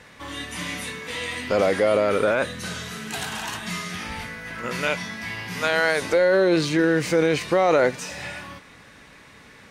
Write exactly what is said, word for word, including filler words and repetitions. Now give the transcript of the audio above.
that I got out of that. And that, that right there is your finished product.